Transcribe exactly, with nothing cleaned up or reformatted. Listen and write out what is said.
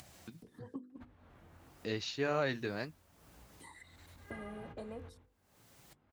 Eşya eldiven. Ee, elek.